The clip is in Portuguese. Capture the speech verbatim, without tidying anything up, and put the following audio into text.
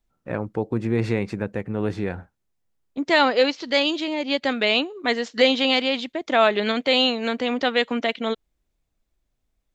É um pouco divergente da tecnologia. Então, eu estudei engenharia também, mas eu estudei engenharia de petróleo. Não tem, não tem muito a ver com tecnologia.